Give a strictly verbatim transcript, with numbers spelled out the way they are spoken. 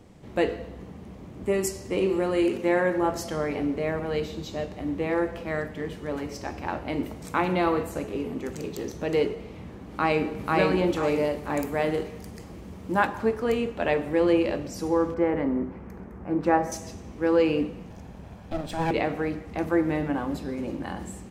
But those, they really, their love story and their relationship and their characters really stuck out. And I know it's like eight hundred pages, but it, I, I really enjoyed I, it. I read it, not quickly, but I really absorbed it and, and just really enjoyed every, every moment I was reading this.